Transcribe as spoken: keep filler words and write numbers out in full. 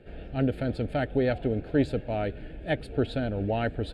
on defense. In fact, we have to increase it by X percent or Y percent.